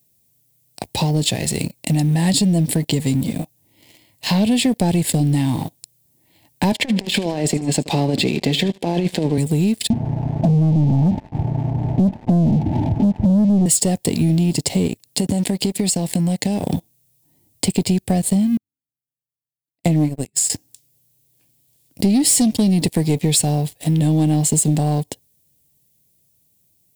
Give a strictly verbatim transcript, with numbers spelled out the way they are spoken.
apologizing, and imagine them forgiving you. How does your body feel now? After visualizing this apology, does your body feel relieved? The step that you need to take to then forgive yourself and let go. Take a deep breath in and release. Do you simply need to forgive yourself and no one else is involved?